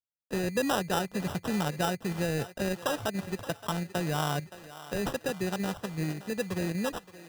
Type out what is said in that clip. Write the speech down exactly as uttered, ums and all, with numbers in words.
במעגל כזה, חצי מעגל כזה, כל אחד מחזיק את החיים ביד, שתדיר מהחבית, מדברים,